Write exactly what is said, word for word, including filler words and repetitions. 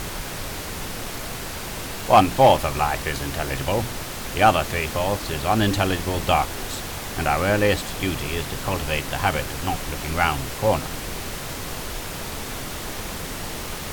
One-fourth of light is intelligible. The other three-fourths is unintelligible darkness, and our earliest duty is to cultivate the habit of not looking round the corner.